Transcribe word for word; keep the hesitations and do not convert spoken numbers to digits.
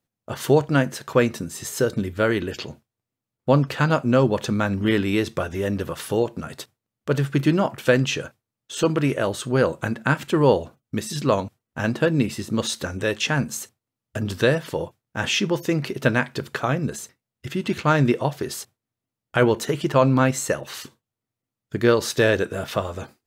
A fortnight's acquaintance is certainly very little. One cannot know what a man really is by the end of a fortnight, but if we do not venture, somebody else will, and after all, Missus Long and her nieces must stand their chance, and therefore, as she will think it an act of kindness if you decline the office, I will take it on myself." The girls stared at their father.